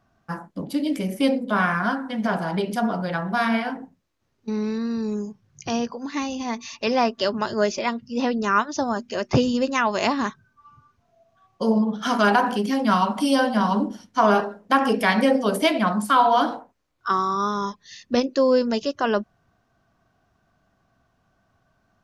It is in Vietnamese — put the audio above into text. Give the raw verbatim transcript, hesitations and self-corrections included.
à, tổ chức những cái phiên tòa á, phiên tòa giả định cho mọi người đóng vai á. Ừm, ê cũng hay ha. Ý là kiểu mọi người sẽ đăng ký theo nhóm xong rồi kiểu thi với nhau vậy á hả? Ừ, hoặc là đăng ký theo nhóm, thi theo nhóm, hoặc là đăng ký cá nhân rồi xếp nhóm sau á. Ờ, bên tôi mấy cái câu lạc